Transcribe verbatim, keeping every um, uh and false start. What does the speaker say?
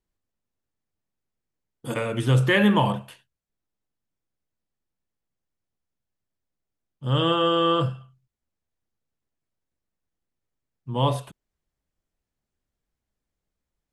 Äh, bist du aus Dänemark? Äh, was